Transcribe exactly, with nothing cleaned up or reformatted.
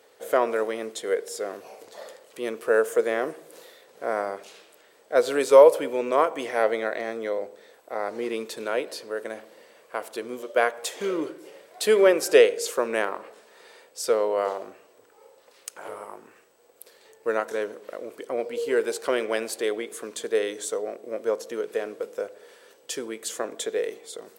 found their way into it. So be in prayer for them. Uh, as a result, we will not be having our annual uh, meeting tonight. We're going to have to move it back two, two Wednesdays from now. So um, um, we're not going to. I won't be, I won't be here this coming Wednesday, a week from today. So won't, won't be able to do it then. But the two weeks from today. So